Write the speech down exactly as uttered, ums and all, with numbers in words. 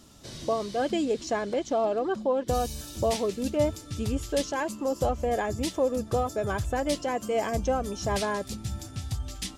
بامداد یکشنبه چهارم خرداد با حدود دویست و شصت مسافر از این فرودگاه به مقصد جده انجام می شود.